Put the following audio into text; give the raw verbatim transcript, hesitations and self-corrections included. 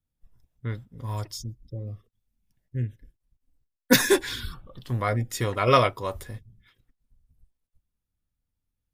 네, 아, 진짜. 음, 좀 많이 튀어. 날아갈 것 같아.